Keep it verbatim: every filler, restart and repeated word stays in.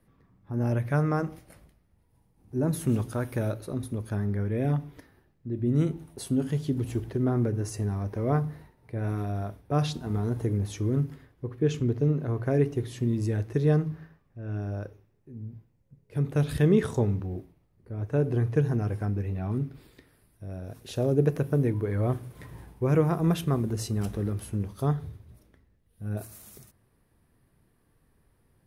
هەنارەکانمان لەم سندوقە کە ئەم سندوقیان گەورەیە دەبینی سندوقێکی بچووکترمان بەدەستهێناوەتەوە کە باشن ئەمانە تێک نەچوون وەک پێشم بتن هۆکاری تێکچوونی زیاتریان کەم تەرخەمی خۆم بوو کەواتە درەنگتر هەنارەکان دەرهێناون ئینشاڵڵا دەبێتە پندێک بۆ ئێوە و هەروەها ئەمەشمان بەدەستهێناوەتەوە لەم سندوقە